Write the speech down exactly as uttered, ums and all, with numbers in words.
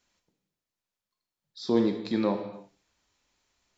соник кино